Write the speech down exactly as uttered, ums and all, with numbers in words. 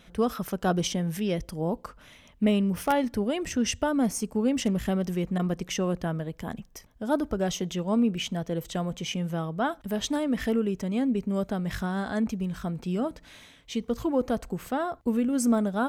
פיתוח הפקה בשם ויאט-רוק, מעין מופע אלתורים שהושפע מהסיקורים של מלחמת וייטנאם בתקשורת האמריקנית. רדו פגש את ג'רומי בשנת אלף תשע מאות שישים וארבע, והשניים החלו להתעניין בתנועות המחאה האנטי-מלחמתיות שהתפתחו באותה תקופה, ובילו זמן רב